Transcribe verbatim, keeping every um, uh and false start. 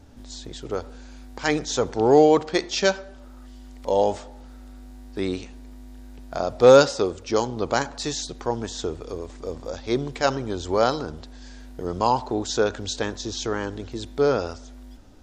He sort of paints a broad picture of the uh, birth of John the Baptist, the promise of, of, of him coming as well, and the remarkable circumstances surrounding his birth.